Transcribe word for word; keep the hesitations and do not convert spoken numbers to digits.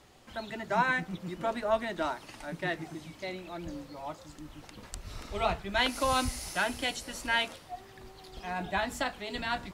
I'm gonna die. You probably are gonna die. Okay, because you're carrying on and your heart is beating. Alright, remain calm. Don't catch the snake. Um, don't suck venom out.